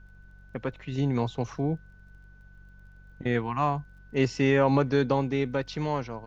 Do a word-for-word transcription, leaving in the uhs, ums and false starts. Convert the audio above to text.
Y a pas de cuisine, mais on s'en fout. Et voilà. Et c'est en mode de- dans des bâtiments, genre.